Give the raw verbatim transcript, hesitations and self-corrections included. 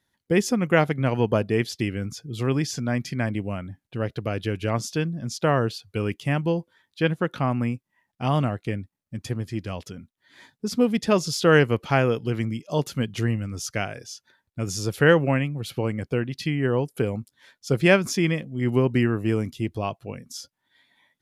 Based on a graphic novel by Dave Stevens, it was released in nineteen ninety-one, directed by Joe Johnston, and stars Billy Campbell, Jennifer Connelly, Alan Arkin, and Timothy Dalton. This movie tells the story of a pilot living the ultimate dream in the skies. Now, this is a fair warning. We're spoiling a thirty-two-year-old film, so if you haven't seen it, we will be revealing key plot points.